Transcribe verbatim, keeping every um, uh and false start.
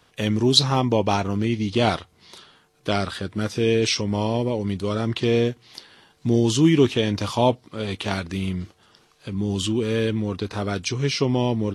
امروز هم با برنامه دیگر در خدمت شما و امیدوارم که موضوعی رو که انتخاب کردیم، موضوع مورد توجه شما، مورد